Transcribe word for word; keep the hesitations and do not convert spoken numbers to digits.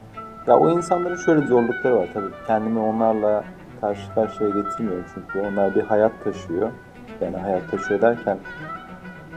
Ya o insanların şöyle zorlukları var tabii. Kendimi onlarla karşı karşıya getirmiyorum çünkü onlar bir hayat taşıyor. Yani hayat taşıyor derken